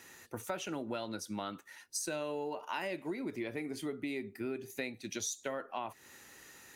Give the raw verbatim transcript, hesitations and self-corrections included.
Professional Wellness Month. So I agree with you. I think this would be a good thing to just start off